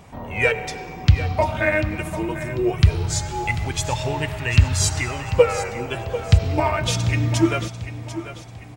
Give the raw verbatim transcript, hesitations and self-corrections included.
Yet, a handful of warriors, in which the holy flame still burned, marched into the... Into the